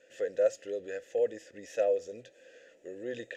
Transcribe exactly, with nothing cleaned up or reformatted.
For industrial, we have forty-three thousand. We're really